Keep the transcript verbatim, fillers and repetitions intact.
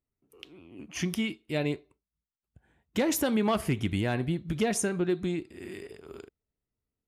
Çünkü yani gerçekten bir mafya gibi, yani bir, bir gerçekten böyle bir